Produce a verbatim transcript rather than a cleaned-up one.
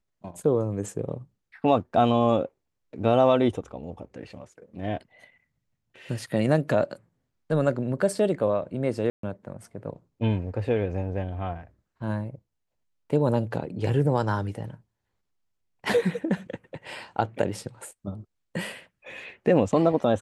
あ、そうなんですよ。まあ、あの、柄悪い人とかも多かったりしますけどね。確かになんか、でもなんか昔よりかはイメージは良くなってますけど、うん、昔よりは全然、はい。はい。でもなんか、やるのはな、みたいな、あったりします。うん、でも、そんなことないです。